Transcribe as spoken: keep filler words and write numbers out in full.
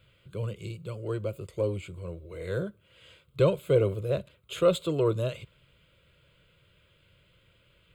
going to eat. Don't worry about the clothes you're going to wear. Don't fret over that. Trust the Lord in that.